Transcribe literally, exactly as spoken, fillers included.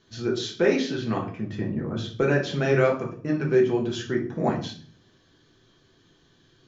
so that space is not continuous, but it's made up of individual discrete points.